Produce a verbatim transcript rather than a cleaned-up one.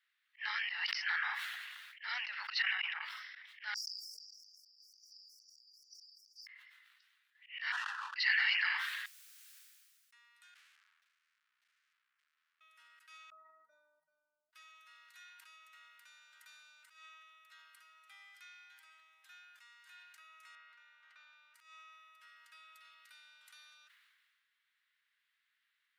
あいつなの？なんで僕じゃないの？な、なんで僕じゃないの？